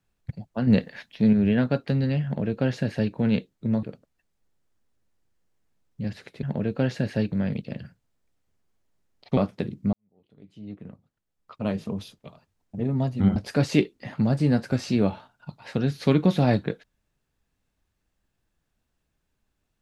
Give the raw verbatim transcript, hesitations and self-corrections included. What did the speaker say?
わかんねえ。普通に売れなかったんでね。俺からしたら最高にうまく、安くて、俺からしたら最高前みたいな。あったり、マンゴーとかイチジクの辛いソースとか。あれはマジうん。懐かしい。マジ懐かしいわ。それ、それこそ早く